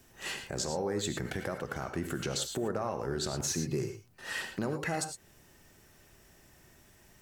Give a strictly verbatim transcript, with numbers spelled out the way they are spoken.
As always, you can pick up a copy for just four dollars on C D. Now we're past